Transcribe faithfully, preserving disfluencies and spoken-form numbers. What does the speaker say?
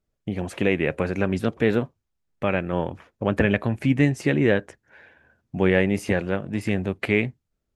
Digamos que la idea puede ser la misma, pero para no mantener la confidencialidad, voy a iniciarla diciendo que